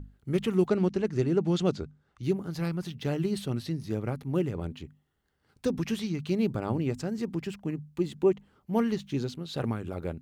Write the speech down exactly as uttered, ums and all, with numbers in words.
مےٚ چھےٚ لوٗکن متعلق دٔلیٖلہٕ بوزمژٕ یم أنزراومژٕ جعلی سۄنہٕ سٕندۍ زیورات مٔلۍ ہیوان چھِ، تہٕ بہٕ چھس یہ یقینی بناوُن یژھان ز بہٕ چھس کُنہِ پٔزۍ پٲٹھۍ مۄلٕلِس چیزس منٛز سرمایہ لاگان۔